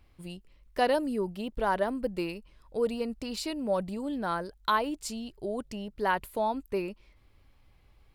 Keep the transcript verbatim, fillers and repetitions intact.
ਵੀ ਕਰਮਯੋਗੀ ਪ੍ਰਾਰੰਭ ਦੇ orientation module ਨਾਲ ਆਈ ਜੀ ਓ ਟੀ ਪਲੈਟਫਾਰਮ ਤੇ